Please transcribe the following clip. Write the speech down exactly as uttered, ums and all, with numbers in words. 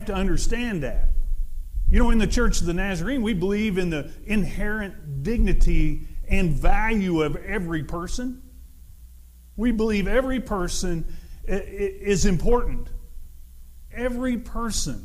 to understand that. You know, in the Church of the Nazarene, we believe in the inherent dignity and value of every person. We believe every person is important. Every person